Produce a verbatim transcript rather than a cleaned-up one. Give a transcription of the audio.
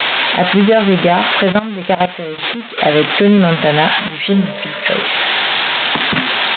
à plusieurs égards, présente des caractéristiques avec Tony Montana du film Big Fish.